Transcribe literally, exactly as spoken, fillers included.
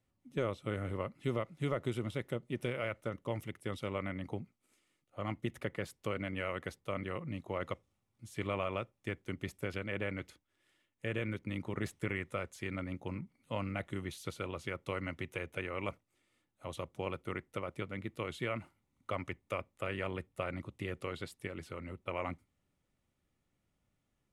Joo, se on ihan hyvä, hyvä, hyvä kysymys. Ehkä itse ajattelen, että konflikti on sellainen niin kuin, on pitkäkestoinen ja oikeastaan jo niin kuin aika sillä lailla tiettyyn pisteeseen edennyt, edennyt niin kuin ristiriita, että siinä niin kuin on näkyvissä sellaisia toimenpiteitä, joilla osapuolet yrittävät jotenkin toisiaan kampittaa tai jallittaa niin kuin tietoisesti, eli se on nyt tavallaan